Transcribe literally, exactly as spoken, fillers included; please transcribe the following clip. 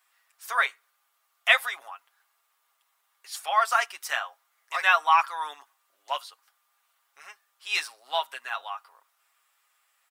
Three, everyone, as far as I can tell, in like, that locker room loves him. Mm-hmm. He is loved in that locker room.